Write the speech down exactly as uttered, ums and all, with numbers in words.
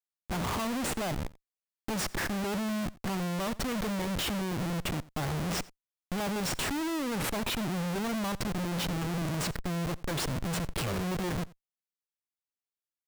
The hardest level is creating a multi-dimensional enterprise that is truly a reflection of your multi-dimensionality as a creative person, as a creative